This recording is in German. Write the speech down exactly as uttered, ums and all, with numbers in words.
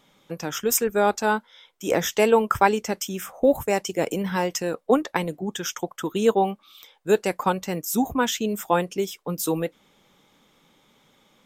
Schlüsselwörter, die Erstellung qualitativ hochwertiger Inhalte und eine gute Strukturierung wird der Content suchmaschinenfreundlich und somit